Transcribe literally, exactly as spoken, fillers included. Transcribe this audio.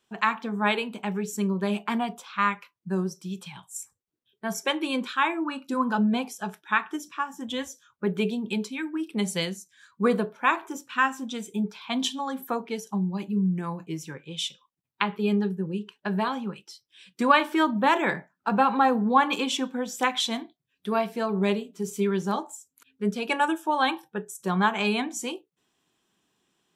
an act of writing to every single day and attack those details. Now spend the entire week doing a mix of practice passages with digging into your weaknesses, where the practice passages intentionally focus on what you know is your issue. At the end of the week, evaluate. Do I feel better about my one issue per section? Do I feel ready to see results? Then take another full length, but still not A M C.